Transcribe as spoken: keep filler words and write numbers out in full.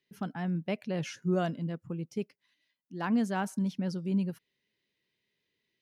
von einem Backlash hören in der Politik. Lange saßen nicht mehr so wenige